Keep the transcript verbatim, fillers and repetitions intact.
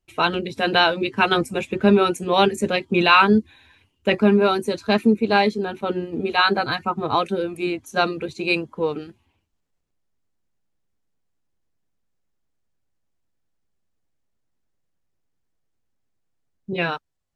waren und ich dann da irgendwie kann, dann zum Beispiel können wir uns im Norden, ist ja direkt Milan, da können wir uns ja treffen vielleicht und dann von Milan dann einfach mit dem Auto irgendwie zusammen durch die Gegend kurven. Ja.